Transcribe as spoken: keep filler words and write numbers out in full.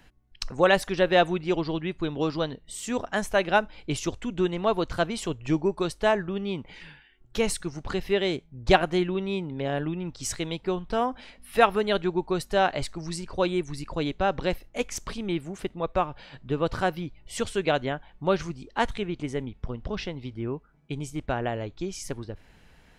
Voilà ce que j'avais à vous dire aujourd'hui. Vous pouvez me rejoindre sur Instagram et surtout donnez-moi votre avis sur Diogo Costa, Lunin. Qu'est-ce que vous préférez? Garder Lunin, mais un Lunin qui serait mécontent? Faire venir Diogo Costa? Est-ce que vous y croyez? Vous y croyez pas? Bref, exprimez-vous. Faites-moi part de votre avis sur ce gardien. Moi, je vous dis à très vite les amis pour une prochaine vidéo. Et n'hésitez pas à la liker si ça vous a plu.